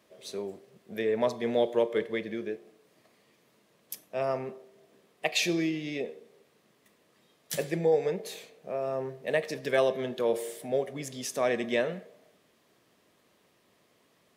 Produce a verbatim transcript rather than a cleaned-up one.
So there must be a more appropriate way to do that. Um, actually, at the moment, um, an active development of ModeWSGI started again.